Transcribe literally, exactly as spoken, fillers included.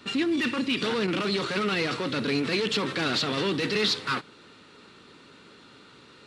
Acción deportiva. Todo en Radio Gerona E A J treinta y ocho cada sábado de tres a